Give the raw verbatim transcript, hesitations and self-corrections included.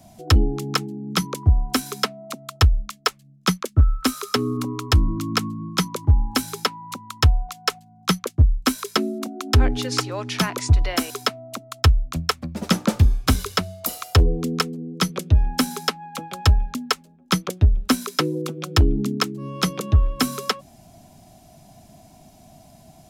Purchase your tracks today.